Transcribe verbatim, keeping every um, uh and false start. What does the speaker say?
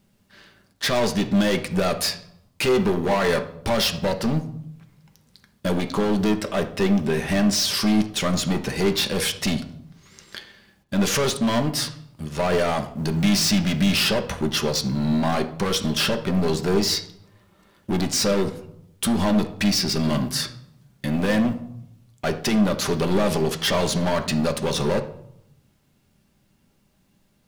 Charles did make that cable wire push button, and we called it, I think, the hands-free transmitter, H F T. And the first month, via the B C B B shop, which was my personal shop in those days, we did sell two hundred pieces a month. And then I think that for the level of Charles Martin that was a lot.